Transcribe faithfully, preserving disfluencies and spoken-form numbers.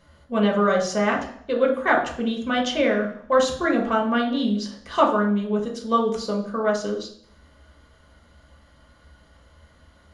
Whenever I sat, it would crouch beneath my chair or spring upon my knees, covering me with its loathsome caresses.